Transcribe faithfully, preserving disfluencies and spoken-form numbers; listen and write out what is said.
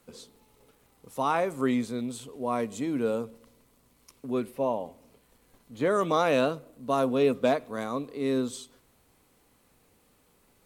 Five reasons why Judah would fall. Jeremiah, by way of background, is